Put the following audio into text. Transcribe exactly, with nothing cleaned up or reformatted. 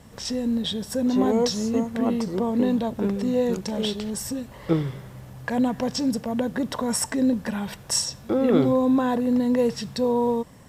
Kshenishe sena madripi paunenda kutheater zvese kana pachinzi pada kuitwa skin graft imo mari inenge ichito